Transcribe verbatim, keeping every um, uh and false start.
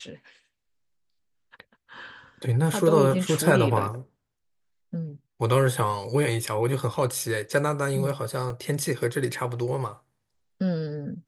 是，对，那说到它都已经蔬菜的话，处理的，嗯。我倒是想问一下，我就很好奇，加拿大因为嗯好像天气和这里差不多嘛，嗯